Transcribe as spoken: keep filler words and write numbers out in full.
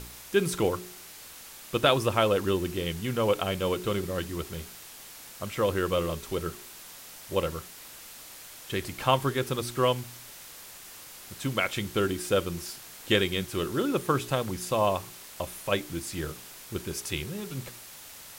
Didn't score. But that was the highlight reel of the game. You know it, I know it. Don't even argue with me. I'm sure I'll hear about it on Twitter. Whatever. J T Compher gets in a scrum. The two matching thirty-sevens getting into it. Really the first time we saw a fight this year with this team. They had been